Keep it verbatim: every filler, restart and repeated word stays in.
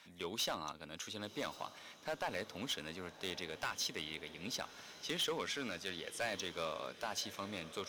流向啊，可能出现了变化。它带来的同时呢，就是对这个大气的一个影响。其实手火士呢，就是也在这个大气方面做出